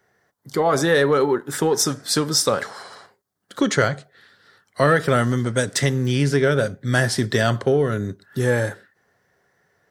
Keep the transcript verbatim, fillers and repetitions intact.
Guys, yeah, what, what thoughts of Silverstone? Good track. I reckon I remember about ten years ago that massive downpour and yeah,